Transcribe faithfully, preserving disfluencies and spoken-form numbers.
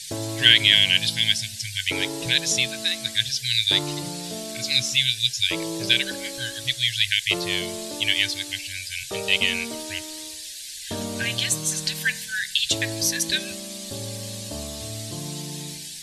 dragging out, and I just found myself at some point being like, can I just see the thing? Like, I just want to, like, I just want to see what it looks like. Does that ever come up, or are people usually happy to, you know, answer the questions and, and dig in up front? I guess this is different for each ecosystem.